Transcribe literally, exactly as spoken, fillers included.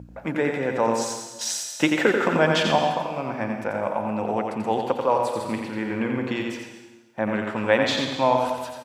Mein Baby hat als Sticker-Convention angefangen. Wir haben äh, an einem Ort, am Voltaplatz, wo es mittlerweile nicht mehr gibt, haben wir eine Convention gemacht.